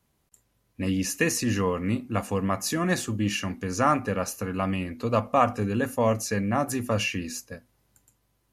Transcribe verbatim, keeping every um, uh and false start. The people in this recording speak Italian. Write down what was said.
Negli stessi giorni la formazione subisce un pesante rastrellamento da parte delle forze nazifasciste.